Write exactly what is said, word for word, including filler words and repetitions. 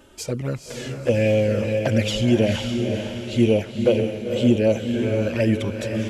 Szebbre. Ennek híre, híre, be, híre eljutott